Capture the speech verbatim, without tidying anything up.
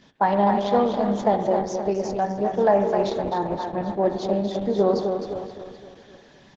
Financial incentives based on utilization management would change the rules